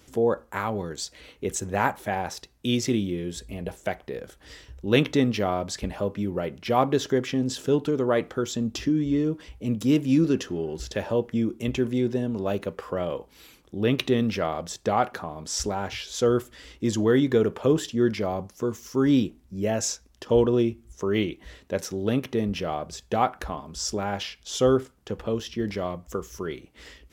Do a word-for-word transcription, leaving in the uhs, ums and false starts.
for hours. It's that fast, easy to use, and effective. LinkedIn Jobs can help you write job descriptions, filter the right person to you, and give you the tools to help you interview them like a pro. LinkedInjobs.com slash surf is where you go to post your job for free. Yes, totally free. That's LinkedInjobs.com slash surf to post your job for free.